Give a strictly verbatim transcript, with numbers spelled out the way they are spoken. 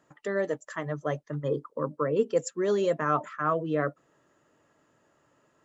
factor that's kind of like the make or break. It's really about how we are